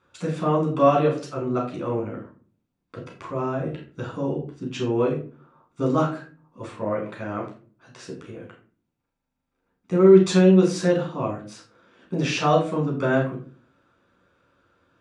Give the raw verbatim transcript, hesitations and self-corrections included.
They found the body of its unlucky owner, but the pride, the hope, the joy, the luck of Roaring Camp had disappeared. They were returning with sad hearts when the shout from the back